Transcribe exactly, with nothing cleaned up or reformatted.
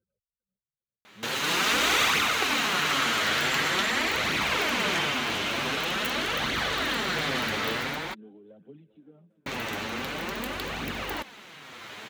Luego la política.